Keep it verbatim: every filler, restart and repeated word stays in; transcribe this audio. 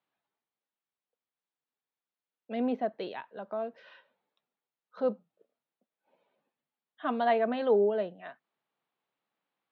ไม่มีสติอะ แล้วก็ คือ ทำอะไรก็ไม่รู้ อะไรอย่างเงี้ย